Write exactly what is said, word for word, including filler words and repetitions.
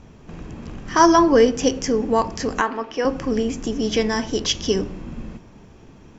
How Long Will IT Take to Walk to Ang Mo Kio Police Divisional H Q